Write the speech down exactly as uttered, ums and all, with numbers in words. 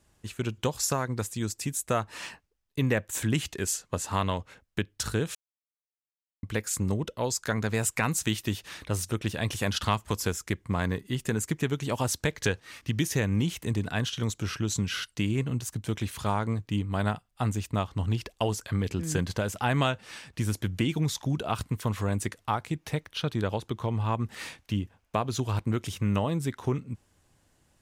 Ich würde doch sagen, dass die Justiz da in der Pflicht ist, was Hanau betrifft. Im komplexen Notausgang, da wäre es ganz wichtig, dass es wirklich eigentlich einen Strafprozess gibt, meine ich. Denn es gibt ja wirklich auch Aspekte, die bisher nicht in den Einstellungsbeschlüssen stehen. Und es gibt wirklich Fragen, die meiner Ansicht nach noch nicht ausermittelt mhm. sind. Da ist einmal dieses Bewegungsgutachten von Forensic Architecture, die da rausbekommen haben. Die Barbesucher hatten wirklich neun Sekunden